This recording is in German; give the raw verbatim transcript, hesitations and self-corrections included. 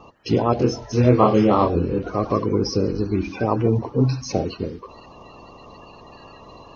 Die Art ist sehr variabel in Körpergröße sowie Färbung und Zeichnung.